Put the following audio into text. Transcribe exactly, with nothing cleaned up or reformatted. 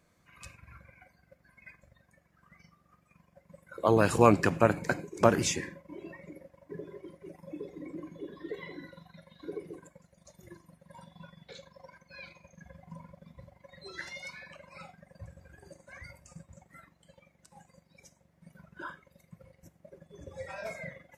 والله يا اخوان كبرت اكبر اشي.